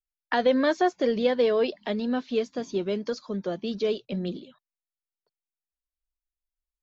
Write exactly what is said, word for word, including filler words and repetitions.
Además hasta el día de hoy anima fiestas y eventos junto a D J Emilio.